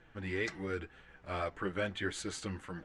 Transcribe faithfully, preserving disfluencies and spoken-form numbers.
seventy-eight would uh, prevent your system from